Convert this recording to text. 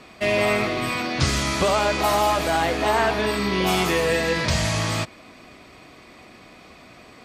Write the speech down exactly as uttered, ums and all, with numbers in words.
But all I ever needed